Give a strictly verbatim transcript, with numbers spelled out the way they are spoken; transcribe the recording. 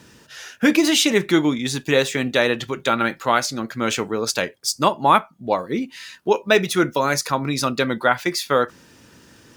Who gives a shit if Google uses pedestrian data to put dynamic pricing on commercial real estate? It's not my worry. What maybe to advise companies on demographics for